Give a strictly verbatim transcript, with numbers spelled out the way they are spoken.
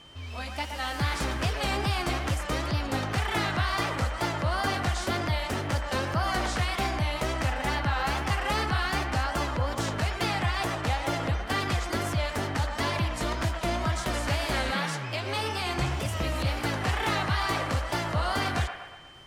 Ой, как на нашей бедной испытливой каравай. Вот такой вот Шанель, вот такой ширине. Каравай, каравай, кого хочешь выбирай. Я люблю, конечно, всех, но дарить улыбки больше всех. На нашей именины испытливой каравай. Вот такой вот.